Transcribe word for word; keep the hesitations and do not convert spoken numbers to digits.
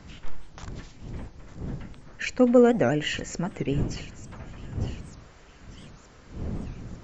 что было дальше смотреть